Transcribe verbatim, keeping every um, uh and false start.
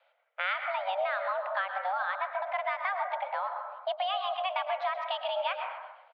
ஆப்ல என்ன அமௌண்ட் காட்டுதோ அதை கொடுக்கறதா தான் ஒத்துக்கிட்டோம். இப்போ ஏன் என்கிட்ட டபுள் சார்ஜ் கேக்குறீங்க?